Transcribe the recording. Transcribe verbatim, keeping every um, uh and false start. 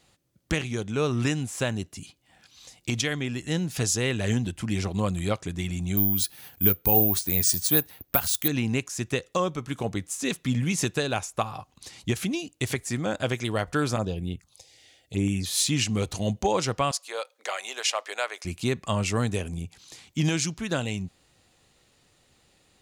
période-là l'Insanity. Et Jeremy Lin faisait la une de tous les journaux à New York, le Daily News, le Post et ainsi de suite, parce que les Knicks étaient un peu plus compétitifs, puis lui, c'était la star. Il a fini, effectivement, avec les Raptors l'an dernier. Et si je me trompe pas, je pense qu'il a gagné le championnat avec l'équipe en juin dernier. Il ne joue plus dans la